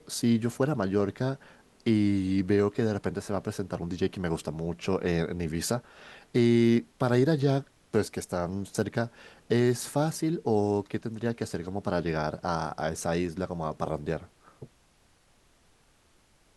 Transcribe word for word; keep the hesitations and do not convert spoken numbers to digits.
Si yo fuera a Mallorca y veo que de repente se va a presentar un D J que me gusta mucho en, en Ibiza, y para ir allá, pues que están cerca, ¿es fácil o qué tendría que hacer como para llegar a, a esa isla como a parrandear?